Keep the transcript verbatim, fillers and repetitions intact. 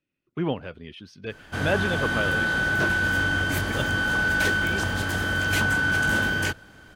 We won't have any issues today. Imagine if a pilot